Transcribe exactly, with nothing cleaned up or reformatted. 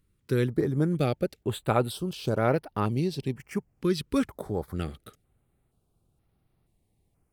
طٲلب علمن باپت استاد سنٛد شرارت آمیز رویہٕ چھ پٔزۍ پٲٹھۍ خوفناک۔